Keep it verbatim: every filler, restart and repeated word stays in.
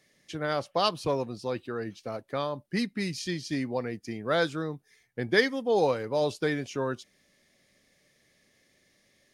House. Bob Sullivan's like your age dot com, P P C C one eighteen Raz Room, and Dave Lavoie of Allstate Insurance.